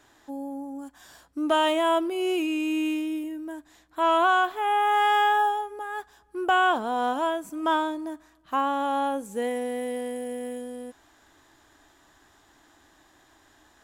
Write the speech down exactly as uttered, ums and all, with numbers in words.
בימים ההם בזמן הזה.